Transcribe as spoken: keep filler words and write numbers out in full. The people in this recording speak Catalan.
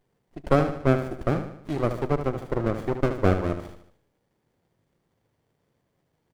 Va, va ocupar i la seva transformació pels bàrbars.